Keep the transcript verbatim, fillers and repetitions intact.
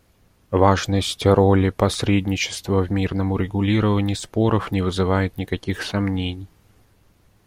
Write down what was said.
Важность роли посредничества в мирном урегулировании споров не вызывает никаких сомнений.